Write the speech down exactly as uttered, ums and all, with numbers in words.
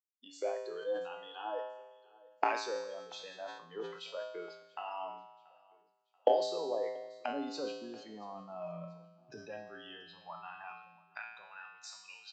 you factor it in. I mean, I I certainly understand that from your perspective. Um, also, like, I know you touched briefly on uh, the Denver years and whatnot, having going out with some of those